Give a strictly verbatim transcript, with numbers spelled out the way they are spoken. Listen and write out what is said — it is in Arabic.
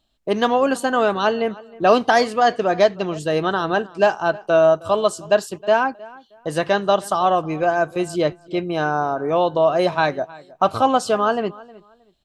انما اولى ثانوي يا معلم، لو انت عايز بقى تبقى جد مش زي ما انا عملت، لا هت- هتخلص الدرس بتاعك، اذا كان درس عربي بقى، فيزياء، كيمياء، رياضه، اي حاجه، هتخلص يا معلم